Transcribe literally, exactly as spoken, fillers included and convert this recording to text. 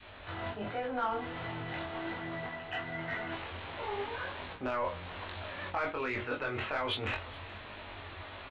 It is none. Now, I believe that them thousand